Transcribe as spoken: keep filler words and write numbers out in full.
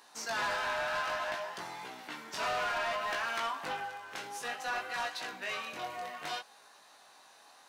It's alright now, since I've got you, baby.